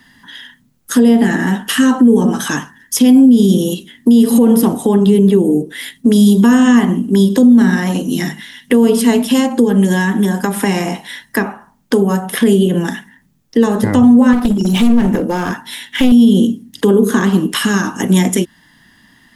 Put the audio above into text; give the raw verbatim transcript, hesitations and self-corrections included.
เขาเรียกนะภาพรวมอะค่ะเช่นมีมีคนสองคนยืนอยู่มีบ้านมีต้นไม้อย่างเงี้ยโดยใช้แค่ตัวเนื้อเนื้อกาแฟกับตัวครีมอะเราจะต้องครับวาดอย่างนี้ให้มันแบบว่าให้ตัวลูกค้าเห็นภาพอันเนี้ยจะ